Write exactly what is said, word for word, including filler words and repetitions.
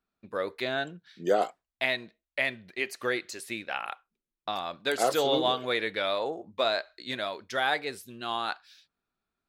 broken. Yeah. And and it's great to see that. Um, there's Absolutely. Still a long way to go, but you know, drag is not